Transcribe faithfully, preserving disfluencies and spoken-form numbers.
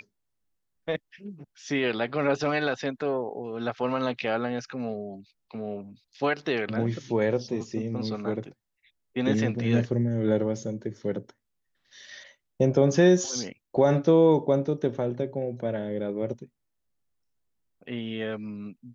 Sí, ¿verdad? Con razón el acento o la forma en la que hablan es como, como fuerte, ¿verdad? Muy fuerte, Son, son sí, muy consonantes. fuerte. Tiene Tienen una sentido. forma de hablar bastante fuerte. Muy bien. Entonces, ¿cuánto, cuánto te falta como para graduarte? Y em,